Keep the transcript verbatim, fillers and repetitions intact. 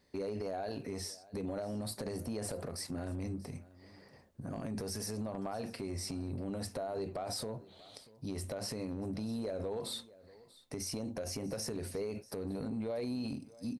La vida ideal es, demora unos tres días aproximadamente, ¿no? Entonces es normal que si uno está de paso y estás en un día, dos, te sientas, sientas el efecto. Yo, yo ahí